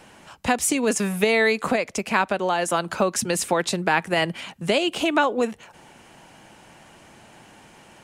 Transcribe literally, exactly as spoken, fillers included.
Pepsi was very quick to capitalize on Coke's misfortune back then. They came out with